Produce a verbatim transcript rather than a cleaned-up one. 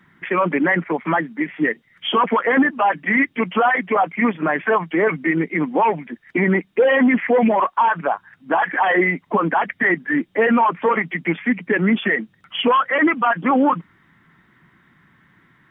cannot be ninth of March this year. So for anybody to try to accuse myself to have been involved in any form or other that I conducted any authority to seek permission. So anybody who would